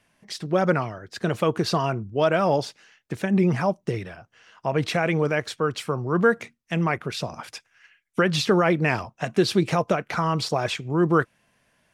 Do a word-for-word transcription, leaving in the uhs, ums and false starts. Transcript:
Next webinar, it's going to focus on what else? Defending health data. I'll be chatting with experts from Rubrik and Microsoft. Register right now at thisweekhealth dot com slash Rubrik.